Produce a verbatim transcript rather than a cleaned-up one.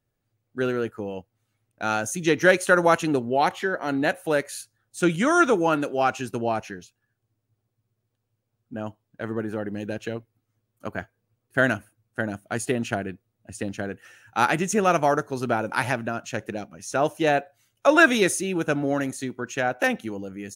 Really, really cool. Uh, C J Drake started watching The Watcher on Netflix. So you're the one that watches The Watchers. No, everybody's already made that joke. Okay, fair enough. Fair enough. I stand chided. I stand chided. Uh, I did see a lot of articles about it. I have not checked it out myself yet. Olivia C with a morning super chat. Thank you, Olivia